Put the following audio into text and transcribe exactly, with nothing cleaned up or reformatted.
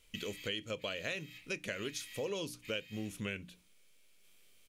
of paper by hand, the carriage follows that movement.